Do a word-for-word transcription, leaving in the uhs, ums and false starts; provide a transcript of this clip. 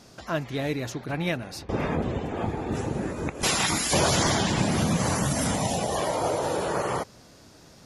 antiaéreas ucranianas.